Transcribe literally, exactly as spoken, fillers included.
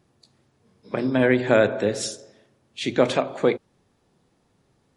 When Mary heard this, she got up quickly